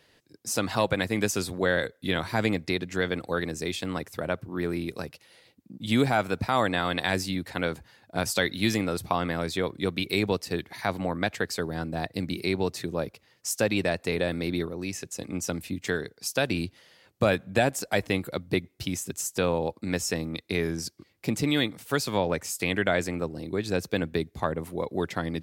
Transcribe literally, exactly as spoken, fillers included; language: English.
some help. And I think this is where, you know, having a data-driven organization like ThreadUp really, like, you have the power now. And as you kind of uh, start using those polymailers, you'll you'll be able to have more metrics around that and be able to like study that data and maybe release it in some future study. But that's, I think, a big piece that's still missing is continuing, first of all, like standardizing the language. That's been a big part of what we're trying to